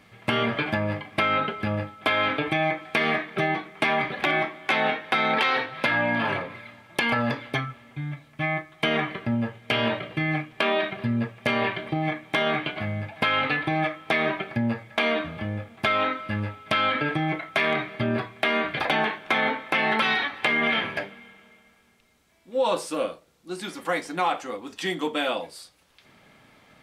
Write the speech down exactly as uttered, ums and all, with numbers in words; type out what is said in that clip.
What's up? Let's do some Frank Sinatra with Jingle Bells.